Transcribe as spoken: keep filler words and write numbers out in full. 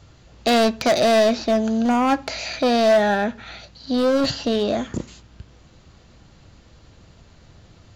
It is not here, you see.